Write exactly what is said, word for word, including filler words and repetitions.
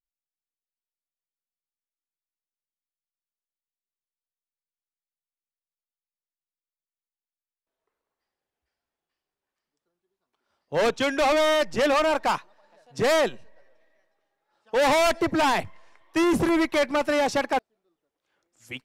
हो चेंडू हवे, झेल होणार का? झेल. ओहो टिपलाय. तिसरी विकेट मात्र या षटकात.